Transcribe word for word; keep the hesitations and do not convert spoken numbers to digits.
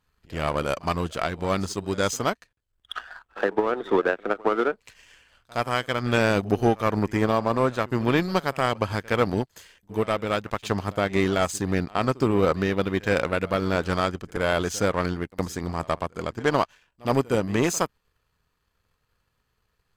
යාවල මනෝජ් අයබෝවන් සුබෝදෑසනක්. අයබෝවන් සුබෝදෑසනක් මధుර. කතා කරන්න බොහෝ කරුණු තියෙනවා මනෝජ්. අපි මුලින්ම කතා බහ කරමු ගෝඨාභය රාජපක්ෂ මහතාගේ ඉල්ලාසීමෙන් අනතුරුව මේ වන විට වැඩ බලන ජනාධිපතිරයා ලෙස රනිල් වික්‍රමසිංහ මහතා පත් වෙලා තිබෙනවා. නමුත් මේ සත්